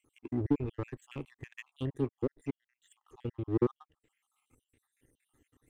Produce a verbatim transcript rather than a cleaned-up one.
you be on the right side, you can enter directly on the road.